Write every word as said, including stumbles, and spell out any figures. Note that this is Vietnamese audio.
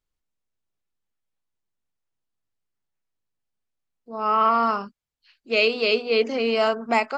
Wow. Vậy vậy vậy thì ờ, bà có